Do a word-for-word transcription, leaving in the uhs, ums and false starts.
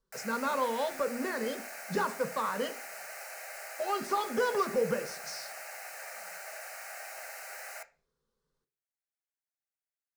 Now, not all, but many justified it on some biblical basis.